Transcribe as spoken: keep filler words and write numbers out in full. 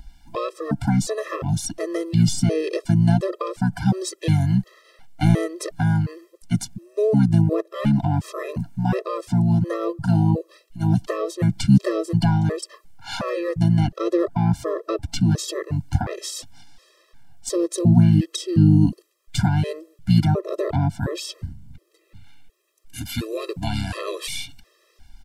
offer a person a house, and then you say if another offer comes in and um, it's more than what I'm offering, my offer will now go, you know, a thousand or two thousand dollars higher than that other offer up to a certain price. So it's a way to try and beat out other offers. If you want to buy a house,